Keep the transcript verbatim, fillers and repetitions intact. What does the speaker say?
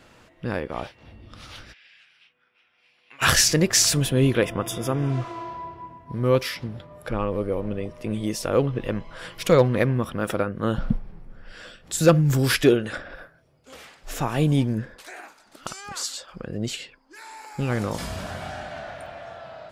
Ja, egal. Ach, ist denn nix. Müssen wir hier gleich mal zusammen merchen. Keine Ahnung, wie auch immer das Ding hieß. Da irgendwas mit M. Steuerung M machen einfach dann, ne? Zusammenwursteln. Vereinigen. Ah, Mist. Haben wir nicht. Ja, genau.